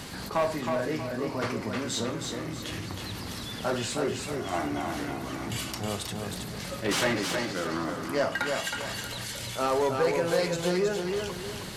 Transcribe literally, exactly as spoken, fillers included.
Coffee's ready. I look like you can use some. How'd you sleep? Oh, no, no, no. Toast, toast. Hey, thanks, thanks, better remember. Yeah, yeah, yeah. Uh, we'll uh, bacon and eggs to you?